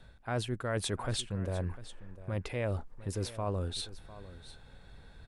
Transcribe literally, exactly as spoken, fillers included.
As regards your question, then, my tale is as follows.